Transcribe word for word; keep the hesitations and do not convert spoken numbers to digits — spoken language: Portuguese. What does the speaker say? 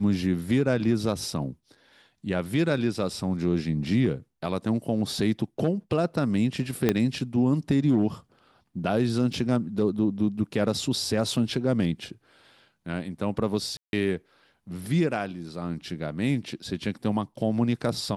de viralização. E a viralização de hoje em dia, ela tem um conceito completamente diferente do anterior, das antiga, do, do, do que era sucesso antigamente. É, então, para você viralizar antigamente, você tinha que ter uma comunicação